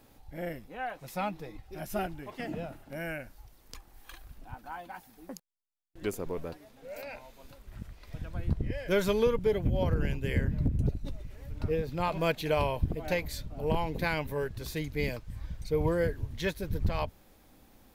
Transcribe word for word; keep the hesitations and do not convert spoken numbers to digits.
Hey. Yes. Asante. Asante. Okay. Yeah. Yeah. Just about that. There's a little bit of water in there. It's not much at all. It takes a long time for it to seep in. So we're at, just at the top